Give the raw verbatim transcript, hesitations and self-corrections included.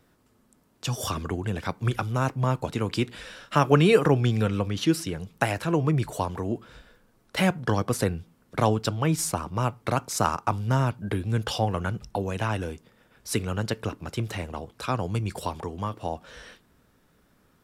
เจ้าความรู้เนี่ยแหละครับมีอำนาจมากกว่าที่เราคิดหากวันนี้เรามีเงินเรามีชื่อเสียงแต่ถ้าเราไม่มีความรู้แทบ ร้อยเปอร์เซ็นต์ เราจะไม่สามารถรักษาอำนาจหรือเงินทองเหล่านั้นเอาไว้ได้เลยสิ่งเหล่านั้นจะกลับมาทิ่มแทงเราถ้าเราไม่มีความรู้มากพอ